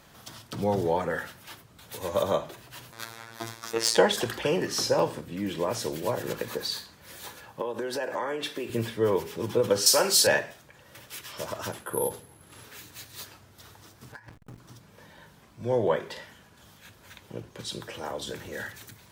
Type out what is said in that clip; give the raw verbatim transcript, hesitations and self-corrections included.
More water. Whoa. It starts to paint itself if you use lots of water. Look at this. Oh, there's that orange peeking through. A little bit of a sunset. Cool. More white. I'm going to put some clouds in here.